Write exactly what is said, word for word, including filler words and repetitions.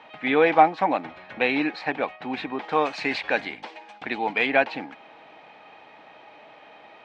브이오에이 방송은 매일 새벽 두 시부터 세 시까지 그리고 매일 아침